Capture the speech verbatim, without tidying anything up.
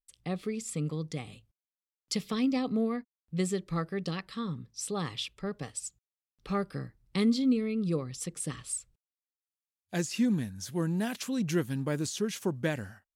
every single day. To find out more, visit parker.com slash purpose. Parker, engineering your success. As humans, we're naturally driven by the search for better.